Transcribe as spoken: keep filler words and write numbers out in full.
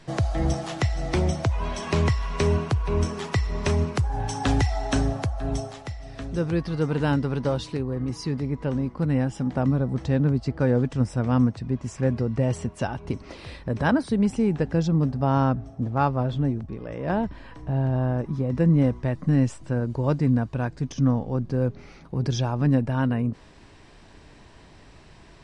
Dobro jutro, dobar dan, dobrodošli u emisiju Digitalne ikone. Ja sam Tamara Vučenović i kao i obično sa vama će biti sve do deset sati. Danas u emisiji da kažemo dva, dva važna jubileja. Uh, jedan je petnaest godina praktično od održavanja dana